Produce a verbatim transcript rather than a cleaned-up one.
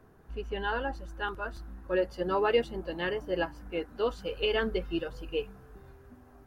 Aficionado a las estampas, coleccionó varios centenares de las que doce eran de Hiroshige.